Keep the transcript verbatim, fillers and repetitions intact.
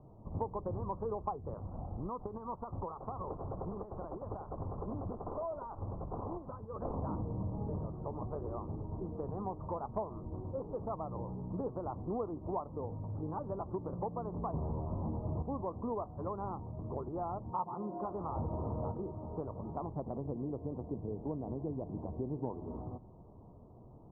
Poco tenemos Eurofighter. No tenemos acorazados, ni metralletas, ni pistolas, ni bayonetas. Pero somos Gedeón y tenemos corazón. Este sábado, desde las nueve y cuarto, final de la Supercopa de España. Fútbol Club Barcelona, Goliat a Banca de Mar. Así, te lo contamos a través del mil ochocientos quince de tu onda media y aplicaciones móviles.